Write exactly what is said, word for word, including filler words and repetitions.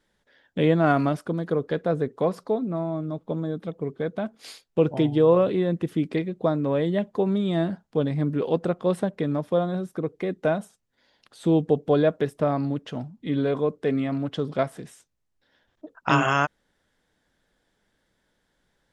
Ella nada más come croquetas de Costco, no, no come de otra croqueta, porque yo Oh, identifiqué que cuando ella comía, por ejemplo, otra cosa que no fueran esas croquetas, su popó le apestaba mucho y luego tenía muchos gases. En- ah,